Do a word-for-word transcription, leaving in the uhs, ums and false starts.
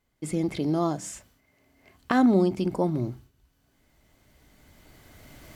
entre nós há muito em comum.